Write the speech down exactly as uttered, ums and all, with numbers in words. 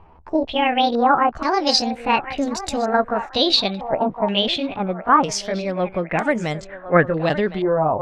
Keep your radio or television set tuned to a local station for information and advice from your local government or the Weather Bureau.